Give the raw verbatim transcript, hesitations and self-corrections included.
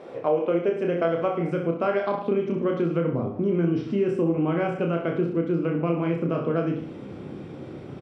autoritățile care fac executare absolut niciun proces verbal. Nimeni nu știe să urmărească dacă acest proces verbal mai este datorat de